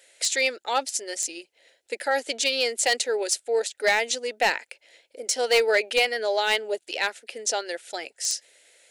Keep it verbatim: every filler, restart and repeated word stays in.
extreme obstinacy, the Carthaginian center was forced gradually back, until they were again in a line with the Africans on their flanks.